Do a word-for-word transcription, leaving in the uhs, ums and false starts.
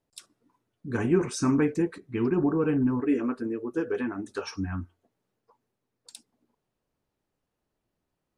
Gailur zenbaitek geure buruaren neurria ematen digute beren handitasunean.